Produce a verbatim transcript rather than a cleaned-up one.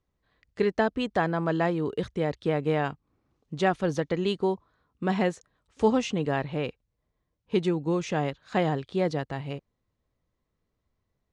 کرتاپی تانہ ملایو اختیار کیا گیا جعفر زٹلی کو محض فحش نگار ہے ہجو گو شاعر خیال کیا جاتا ہے ۔